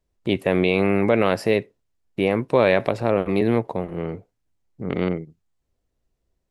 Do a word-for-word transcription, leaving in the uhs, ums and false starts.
Y también, bueno, hace tiempo había pasado lo mismo con, mm,